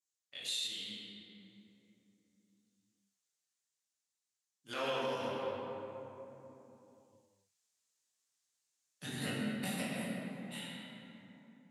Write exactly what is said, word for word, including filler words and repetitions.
عشرين. لا والله.